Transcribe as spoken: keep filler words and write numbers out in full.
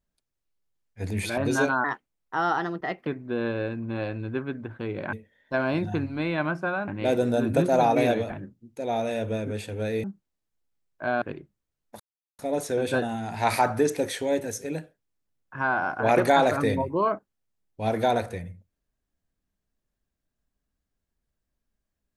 انت مش لان هتديها. انا اه آه، انا متأكد آه، ان ان ديفيد دخيا يعني ثمانين في المية مثلا، لا، ده يعني ده انت اتقل نسبة عليا كبيرة بقى، يعني. اتقل عليا بقى يا باشا بقى ايه. آه خلاص يا باشا، انت انا هحدث لك شوية اسئلة ه- وهرجع هتبحث لك عن تاني، الموضوع. وهرجع لك تاني.